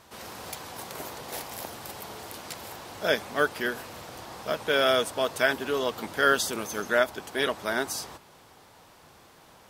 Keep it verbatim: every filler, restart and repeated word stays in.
Hey, Mark here. Thought uh, it was about time to do a little comparison with our grafted tomato plants.